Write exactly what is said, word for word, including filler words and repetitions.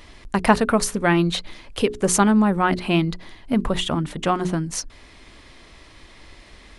I cut across the range, kept the sun in my right hand, and pushed on for Jonathan's.